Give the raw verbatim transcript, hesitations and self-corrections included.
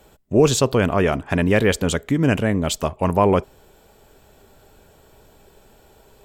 Vuosisatojen ajan hänen järjestönsä kymmenen rengasta on valloittanut